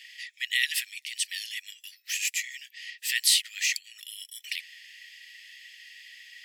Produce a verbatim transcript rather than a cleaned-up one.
Men alle familiens medlemmer og husets tyne fandt situationen overordentlig.